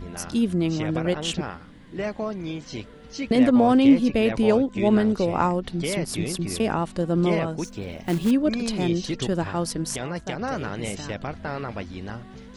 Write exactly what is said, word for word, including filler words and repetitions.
It's evening when the rich In the morning he bade the old woman go out and stay after the mowers, and he would attend to the house himself that day.